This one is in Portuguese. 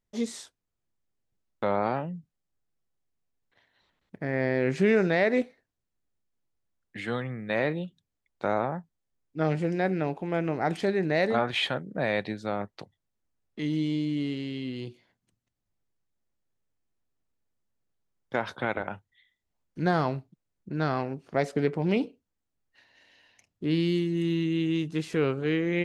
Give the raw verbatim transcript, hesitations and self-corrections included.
Regis, Tá. é, Júnior Neri. Júnior Neri. Tá. Não, Júnior Neri não, como é o nome? Alexandre Neri Alexandre Neri, exato. e. Carcará. Não, não, vai escolher por mim? E deixa eu ver.